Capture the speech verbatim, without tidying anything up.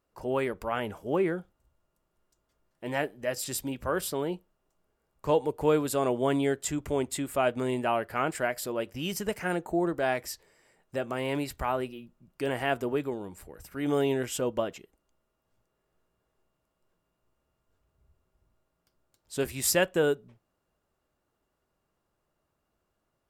Coy or Brian Hoyer. And that that's just me personally. Colt McCoy was on a one-year, two point two five million dollars contract. So, like, these are the kind of quarterbacks that Miami's probably going to have the wiggle room for. three million dollars or so budget. So if you set the